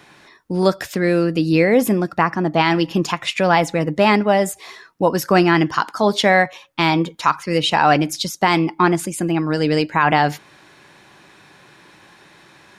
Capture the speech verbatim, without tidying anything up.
look through the years and look back on the band. We contextualize where the band was, what was going on in pop culture, and talk through the show. And it's just been honestly something I'm really, really proud of.